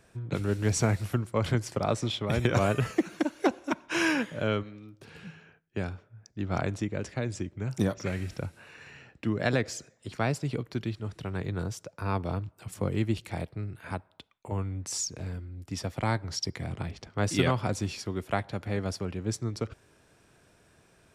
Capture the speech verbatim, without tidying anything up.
Dann würden wir sagen, fünf Euro ins Phrasenschwein, ja. weil ähm, ja, lieber ein Sieg als kein Sieg, ne? Ja. Sage ich da. Du, Alex, ich weiß nicht, ob du dich noch dran erinnerst, aber vor Ewigkeiten hat uns ähm, dieser Fragensticker erreicht. Weißt ja. du noch, als ich so gefragt habe, hey, was wollt ihr wissen und so?